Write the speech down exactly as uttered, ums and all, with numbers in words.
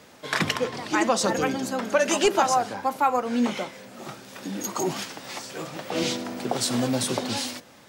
¿Qué te pasó, Torito? ¿Para qué, qué pasa acá? Por favor, un minuto. ¿Cómo? ¿Qué pasó? No me asustes.